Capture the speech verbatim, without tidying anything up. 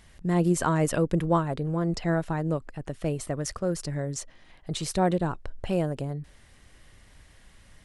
Maggie's eyes opened wide in one terrified look at the face that was close to hers, and she started up, pale again.